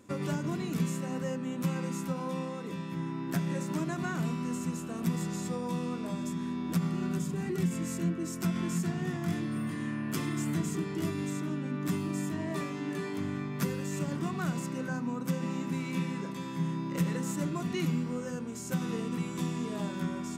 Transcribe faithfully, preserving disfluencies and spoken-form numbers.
Protagonista de mi nueva historia, la que es buena amante si estamos solas, la que no es feliz y siempre está presente, que está su tiempo solo en tu presencia. Eres algo más que el amor de mi vida, eres el motivo de mis alegrías.